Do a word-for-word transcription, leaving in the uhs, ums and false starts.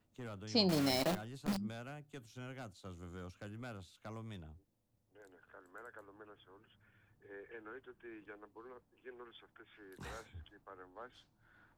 Κύριε Αντωνίου, καλή σας μέρα και τους συνεργάτες σας βεβαίως. Καλημέρα σας, καλό μήνα. Ναι, ναι, καλημέρα, καλό μήνα σε όλους. Ε, εννοείται ότι για να μπορούν να γίνουν όλες αυτές οι δράσεις και οι παρεμβάσεις